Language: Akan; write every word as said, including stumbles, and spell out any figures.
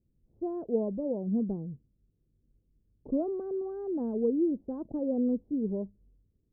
sɛ wɔrebɔ wɔn ho ban. Kuroma no ara na wɔyii saa kwaeɛ no sii hɔ.